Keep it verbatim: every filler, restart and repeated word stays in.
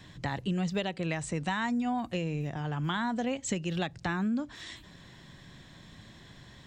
Y no es verdad que le hace daño eh, a la madre seguir lactando.